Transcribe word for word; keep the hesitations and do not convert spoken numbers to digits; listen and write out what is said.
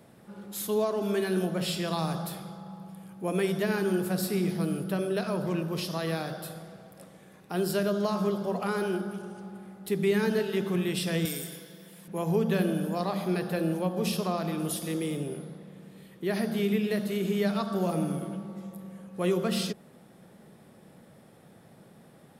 صور من المبشرات وميدان فسيح تملأه البشريات. أنزل الله القرآن تبيانا لكل شيء وهدى ورحمة وبشرى للمسلمين، يهدي للتي هي أقوم ويبشر